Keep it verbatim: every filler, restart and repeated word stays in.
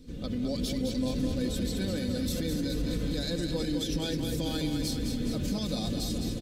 I've been watching what Marketplace was doing and seeing that, you know, everybody was trying to find a product